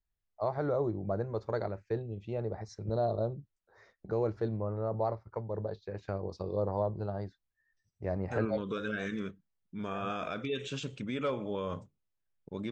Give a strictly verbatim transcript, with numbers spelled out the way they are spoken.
اه حلو قوي. وبعدين بتفرج على فيلم فيه يعني بحس ان انا فاهم جوه الفيلم، وان انا بعرف اكبر بقى الشاشه واصغرها واعمل اللي انا عايزه. يعني حلو حلو قوي. الموضوع ده يعني. ما ابيع الشاشه الكبيره و... واجيب